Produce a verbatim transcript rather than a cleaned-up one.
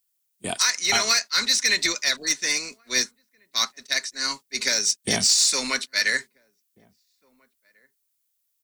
Yeah. I, you know I, what? I'm just going to do everything with talk to text now because yeah. it's so much better.